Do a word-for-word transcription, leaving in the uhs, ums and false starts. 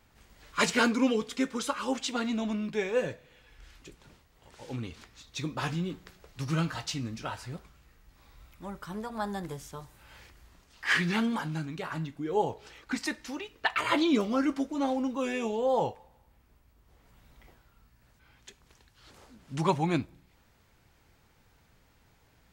아직 안 들어오면 어떻게? 벌써 아홉 시 반이 넘었는데. 저, 어, 어머니, 지금 마린이 누구랑 같이 있는 줄 아세요? 오늘 감독 만난댔어. 그냥 만나는 게 아니고요. 글쎄 둘이 나란히 영화를 보고 나오는 거예요. 저, 누가 보면